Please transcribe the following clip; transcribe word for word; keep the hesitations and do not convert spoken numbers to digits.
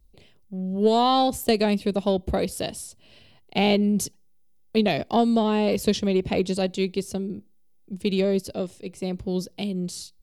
whilst they're going through the whole process. And, you know, on my social media pages, I do give some videos of examples and